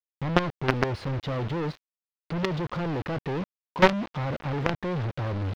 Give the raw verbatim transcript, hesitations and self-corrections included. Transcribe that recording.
ᱚᱱᱟ ᱯᱳᱭᱞᱳ ᱥᱚᱧᱪᱚᱭ ᱡᱩᱥ ᱛᱩᱞᱟᱹᱡᱚᱠᱷᱟ ᱞᱮᱠᱟᱛᱮ ᱠᱚᱢ ᱟᱨ ᱟᱞᱜᱟᱛᱮ ᱦᱟᱛᱟᱣ ᱢᱮ।